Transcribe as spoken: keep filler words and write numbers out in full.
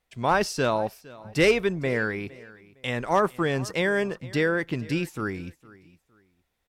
myself, Dave and Mary, and our friends Aaron, Derek, and D three,